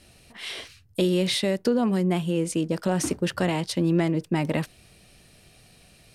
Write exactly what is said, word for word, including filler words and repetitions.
És tudom, hogy nehéz így a klasszikus karácsonyi menüt megre